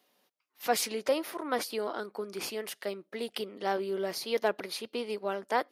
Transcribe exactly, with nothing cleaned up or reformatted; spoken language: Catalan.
Facilitar informació en condicions que impliquin la violació del principi d'igualtat